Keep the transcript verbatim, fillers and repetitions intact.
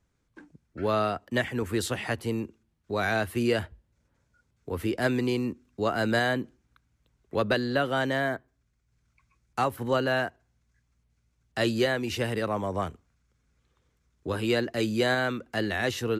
ونحن في صحة وعافية وفي أمن وأمان، وبلغنا أفضل أيام شهر رمضان، وهي الأيام العشر